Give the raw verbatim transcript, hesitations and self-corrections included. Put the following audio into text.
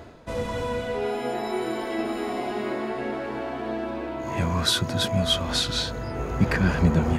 É osso dos meus ossos e carne da minha